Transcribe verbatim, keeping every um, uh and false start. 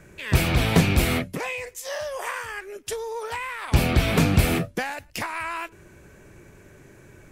Playing too hard and too loud. Bad card.